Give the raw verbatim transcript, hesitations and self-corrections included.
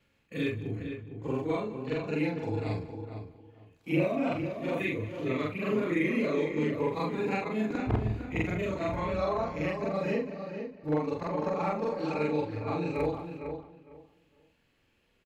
eh, con lo cual ya estarían cobrados. Y ahora, ya os digo, la máquina es una virguería, lo, lo importante de esta herramienta es también lo que vamos a ver ahora, es el tema de cuando estamos trabajando el rebote, ¿vale? El rebote, el rebote.